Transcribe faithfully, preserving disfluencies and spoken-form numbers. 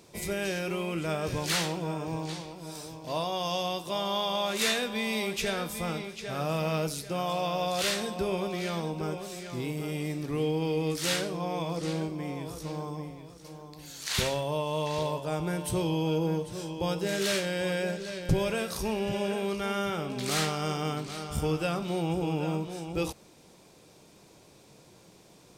فرو لبها آقای بی کفن از دار دنیا من این روزه ها رو میخوام. با غم تو با دل پر خونم من خودمو به